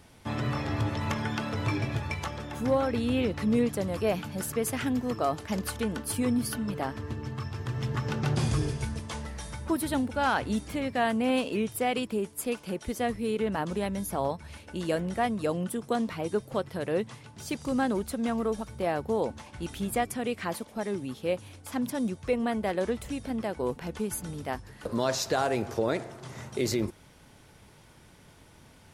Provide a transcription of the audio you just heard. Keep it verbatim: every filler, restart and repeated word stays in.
구월 이일 금요일 저녁에 에스비에스 한국어 간추린 주요 뉴스입니다. 호주 정부가 이틀간의 일자리 대책 대표자 회의를 마무리하면서 이 연간 영주권 발급 쿼터를 십구만 오천 명으로 확대하고 이 비자 처리 가속화를 위해 삼천육백만 달러를 투입한다고 발표했습니다. My starting point is in